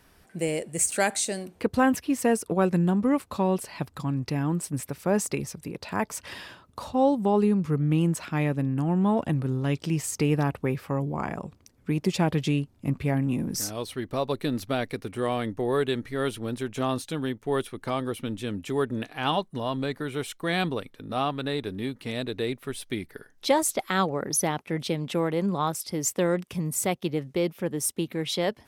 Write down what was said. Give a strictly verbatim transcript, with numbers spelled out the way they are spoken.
The distraction. Kaplansky says while the number of calls have gone down since the first days of the attacks, call volume remains higher than normal and will likely stay that way for a while. Ritu Chatterjee, N P R News. House Republicans back at the drawing board. N P R's Windsor Johnston reports with Congressman Jim Jordan out, lawmakers are scrambling to nominate a new candidate for Speaker. Just hours after Jim Jordan lost his third consecutive bid for the speakership,